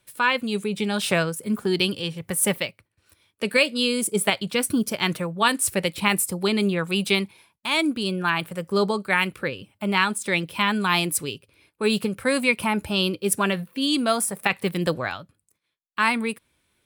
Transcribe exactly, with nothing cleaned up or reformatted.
five new regional shows, including Asia Pacific. The great news is that you just need to enter once for the chance to win in your region and be in line for the Global Grand Prix, announced during Cannes Lions Week, where you can prove your campaign is one of the most effective in the world. I'm Rika.